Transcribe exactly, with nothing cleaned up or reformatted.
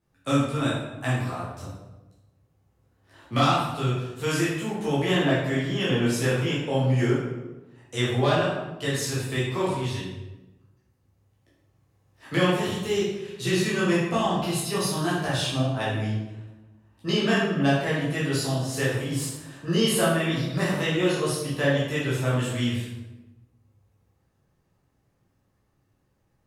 un peu ingrate. Marthe faisait tout pour bien l'accueillir et le servir au mieux, et voilà qu'elle se fait corriger. Mais en vérité, Jésus ne met pas en question son attachement à lui, ni même la qualité de son service, ni sa merveilleuse hospitalité de femme juive.